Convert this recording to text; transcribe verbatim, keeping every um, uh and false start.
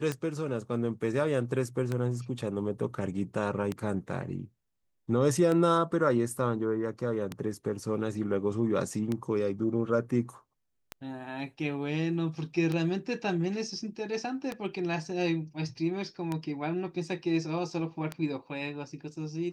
Tres personas. Cuando empecé habían tres personas escuchándome tocar guitarra y cantar y no decían nada, pero ahí estaban. Yo veía que habían tres personas y luego subió a cinco y ahí duró un ratico. Ah, qué bueno, porque realmente también eso es interesante, porque en las eh, streamers como que igual uno piensa que es oh, solo jugar videojuegos y cosas así,